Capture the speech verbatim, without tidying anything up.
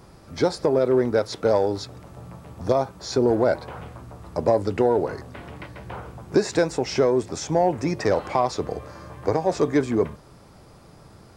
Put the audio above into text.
Just the lettering that spells "The Silhouette" above the doorway. This stencil shows the small detail possible, but also gives you a